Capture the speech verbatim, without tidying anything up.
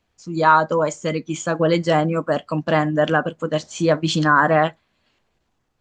studiato, essere chissà quale genio per comprenderla, per potersi avvicinare